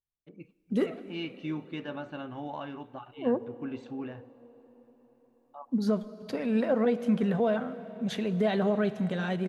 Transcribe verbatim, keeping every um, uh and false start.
اكتب اي كيو كده مثلا، هو اه يرد عليها بكل سهولة. بالظبط، ال- الرايتنج اللي هو مش الابداع، اللي هو الرايتنج العادي